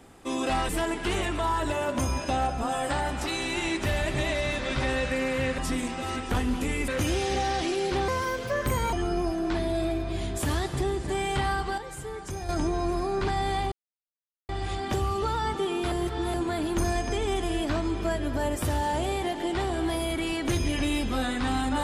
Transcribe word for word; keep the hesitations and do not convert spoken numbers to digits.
के माल मुक्ता फळांची जय देव जय देवची कंठी तेरा ही नाम करूं मैं साथ तेरा बस चाहूं मैं तू वादी महिमा तेरी हम पर बरसाए रखना मेरी बिगड़ी बनाना